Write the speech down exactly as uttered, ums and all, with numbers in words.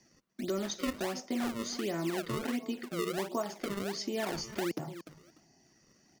Donostiako Aste Nagusia amaitu aurretik Bilboko Aste Nagusia hasten da.